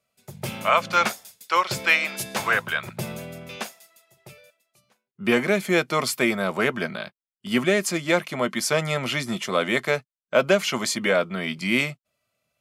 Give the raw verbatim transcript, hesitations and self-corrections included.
Автор Торстейн Веблен. Биография Торстейна Веблена является ярким описанием жизни человека, отдавшего себя одной идее